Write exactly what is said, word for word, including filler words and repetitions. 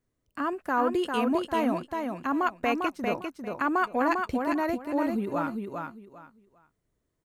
ᱟᱢ ᱠᱟᱹᱣᱰᱤ ᱮᱢᱚᱜ ᱛᱟᱭᱚᱢ ᱟᱢᱟᱜ ᱯᱮᱠᱮᱡᱽ ᱫᱚ ᱟᱢᱟᱜ ᱚᱲᱟᱜ ᱴᱷᱤᱠᱟᱹᱱᱟ ᱨᱮ ᱠᱳᱞ ᱦᱩᱭᱩᱜᱼᱟ ᱾